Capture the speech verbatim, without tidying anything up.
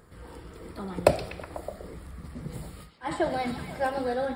Don't mind me. I should win because I'm a little